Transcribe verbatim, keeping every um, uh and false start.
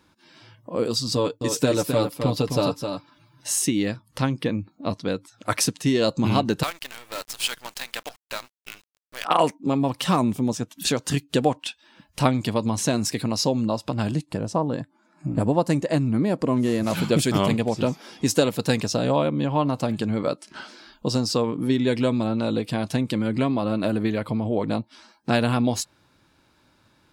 Och så, så istället, istället för att på något sätt, sätt så här, se tanken, att vet, acceptera att man mm. hade tanken i huvudet, så försöker man tänka bort den. Allt man, man kan, för man ska försöka trycka bort tanken för att man sen ska kunna somna. Så bara, nej, lyckades aldrig. Mm. Jag bara tänkte ännu mer på de grejerna för att jag försökte ja, tänka bort precis. den. Istället för att tänka så här, ja, men jag har den här tanken i huvudet. Och sen så vill jag glömma den, eller kan jag tänka mig att glömma den, eller vill jag komma ihåg den? Nej, den här måste...